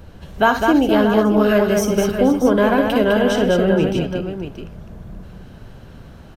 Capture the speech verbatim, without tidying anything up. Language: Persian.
وقتی میگن برو مهندسی بخون، هنرم کنارش ادامه میدی.